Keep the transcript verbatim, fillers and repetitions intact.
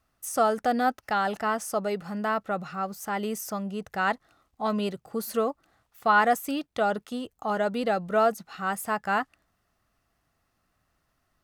सल्तनत कालका सबैभन्दा प्रभावशाली सङ्गीतकार अमीर खुसरो, फारसी, टर्की, अरबी र ब्रज भाषाका